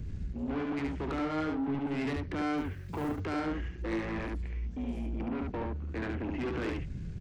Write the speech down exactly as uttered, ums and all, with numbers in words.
muy, muy enfocadas, muy, muy directas, cortas, eh, y, y muy pop en el sentido tradicional.